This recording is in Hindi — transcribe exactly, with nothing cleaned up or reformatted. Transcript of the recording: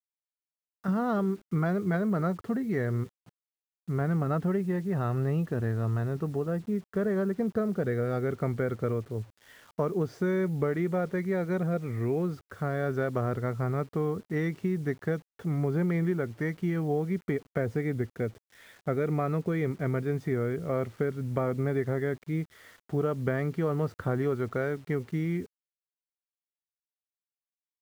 हाँ, मैंने मैंने मना थोड़ी किया है। मैंने मना थोड़ी किया कि हार्म नहीं करेगा, मैंने तो बोला कि करेगा लेकिन कम करेगा अगर कंपेयर करो तो। और उससे बड़ी बात है कि अगर हर रोज़ खाया जाए बाहर का खाना तो एक ही दिक्कत मुझे मेनली लगती है कि ये वो होगी पे पैसे की दिक्कत। अगर मानो कोई इम इमरजेंसी हो और फिर बाद में देखा गया कि पूरा बैंक ही ऑलमोस्ट खाली हो चुका है क्योंकि